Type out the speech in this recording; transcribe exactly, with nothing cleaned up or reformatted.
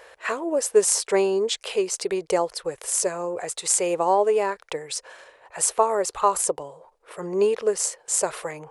How was this strange case to be dealt with so as to save all the actors, as far as possible, from needless suffering?